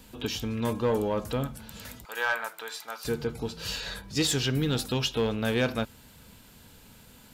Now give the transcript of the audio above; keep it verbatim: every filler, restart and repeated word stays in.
Точно многовато. Реально, то есть на цветокус. Здесь уже минус того, что, наверное,